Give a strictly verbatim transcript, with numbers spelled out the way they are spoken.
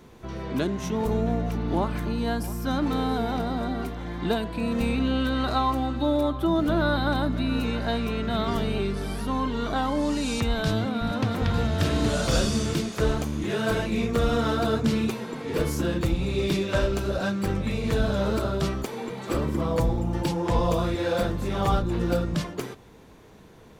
ننشر وحي السماء لكن الأرض تنادي أين عز الأولياء. أنت يا إمامي يا سليل الأنبياء ترفع الرايات عدلا